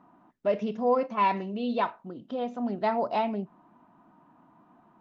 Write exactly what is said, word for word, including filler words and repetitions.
Vậy thì thôi, thà mình đi dọc Mỹ Khê xong mình ra Hội An mình